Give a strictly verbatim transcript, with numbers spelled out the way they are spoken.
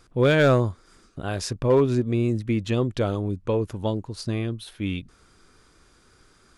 Well, I suppose it means be jumped on with both of Uncle Sam's feet.